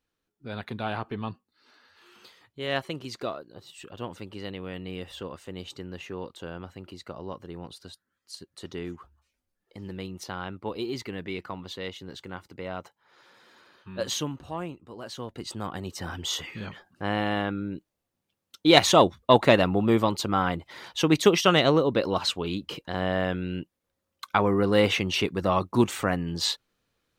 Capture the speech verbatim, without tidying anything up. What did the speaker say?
then I can die a happy man. Yeah, I think he's got. I don't think he's anywhere near sort of finished in the short term. I think he's got a lot that he wants to to do in the meantime. But it is going to be a conversation that's going to have to be had hmm. at some point. But let's hope it's not anytime soon. Yeah. Um. Yeah. So okay, then we'll move on to mine. So we touched on it a little bit last week. Um, our relationship with our good friends